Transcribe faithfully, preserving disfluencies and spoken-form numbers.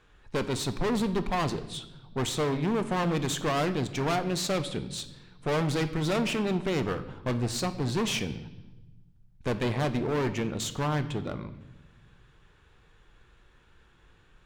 that the supposed deposits were so uniformly described as gelatinous substance forms a presumption in favor of the supposition that they had the origin ascribed to them.